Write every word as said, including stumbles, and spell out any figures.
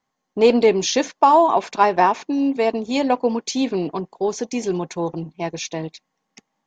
Neben dem Schiffbau auf drei Werften werden hier Lokomotiven und große Dieselmotoren hergestellt.